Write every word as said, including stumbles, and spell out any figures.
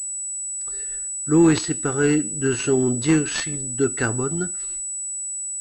L'eau est séparée de son dioxyde de carbone.